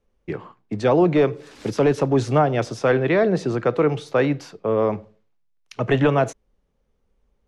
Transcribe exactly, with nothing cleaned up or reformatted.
Идеология представляет собой знание о социальной реальности, за которым стоит э, определенная оценка.